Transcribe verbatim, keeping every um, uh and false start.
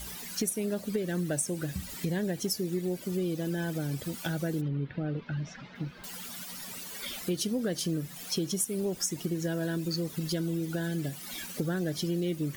kisinga kubeera mu Basoga era nga kisuubirwa okubeera n'abantu abali mu mitwalo asatu. Ekibuga kino kye kisinga okusikiriza abalambuzi okujja mu Uganda kubanga kirina ebintu